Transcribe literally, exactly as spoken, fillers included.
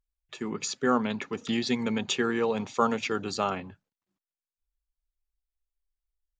to experiment with using the material in furniture design.